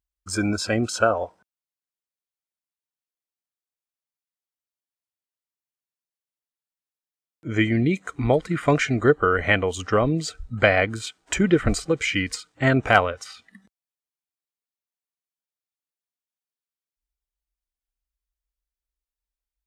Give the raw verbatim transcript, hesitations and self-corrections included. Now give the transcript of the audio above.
in the same cell. The unique multifunction gripper handles drums, bags, two different slip sheets, and pallets.